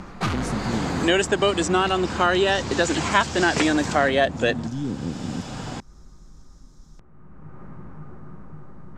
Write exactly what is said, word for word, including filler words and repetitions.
Notice the boat is not on the car yet. It doesn't have to not be on the car yet, but